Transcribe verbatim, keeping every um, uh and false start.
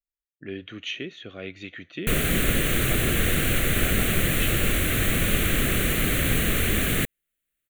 Le Duce sera exécuté.